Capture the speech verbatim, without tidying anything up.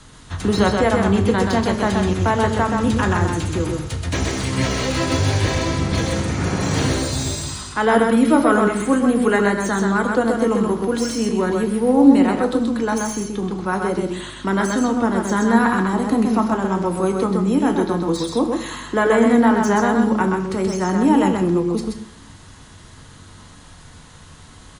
Lozam-piaramanidina tranga tany Nepal tamin'ny alahady teo. Alarobia fahavalo ambin'ny folo ny volana janoary taona telo amby roapolo sy roa arivo miaraka tomboko lasy sy tomboko vavy ary manasana mpanajana anaraka ny fampahalalam-baovao eto amin'ny Radio Don Bosco lalaina nalazara no anotra izany alainao kosa.